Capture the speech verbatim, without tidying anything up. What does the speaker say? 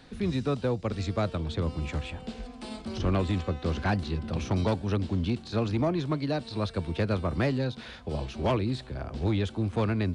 Fins i tot heu participat en la seva conxorxa. Són els inspectors Gadget, els Son Gokus encongits, els dimonis maquillats, les caputxetes vermelles o els Wallys, que avui es confonen entre